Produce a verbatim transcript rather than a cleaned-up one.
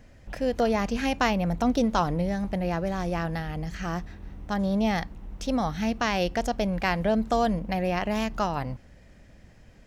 คือตัวยาที่ให้ไปเนี่ยมันต้องกินต่อเนื่องเป็นระยะเวลายาวนานนะคะตอนนี้เนี่ยที่หมอให้ไปก็จะเป็นการเริ่มต้นในระยะแรกก่อน